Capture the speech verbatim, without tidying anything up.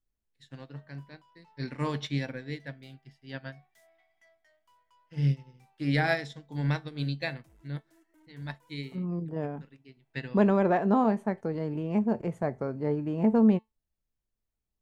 que son otros cantantes, el Rochi, R D también, que se llaman, eh, que ya son como más dominicanos, ¿no? Eh, más que, Mm, que ya. puertorriqueños, pero Bueno, ¿verdad? No, exacto, Yailin es, do- exacto, Yailin es dominicana.